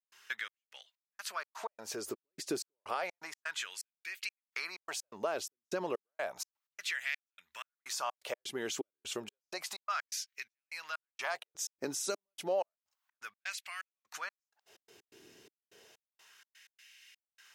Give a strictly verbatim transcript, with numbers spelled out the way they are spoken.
negotiable. That's why Quince is the place to score high-end essentials fifty to eighty percent less than similar brands. Get your hands on buttery soft cashmere sweaters from just sixty bucks, Italian leather jackets, and so much more. The best part of Quince